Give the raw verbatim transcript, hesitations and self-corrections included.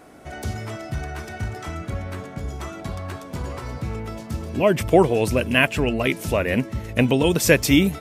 Large portholes let natural light flood in, and below the settee,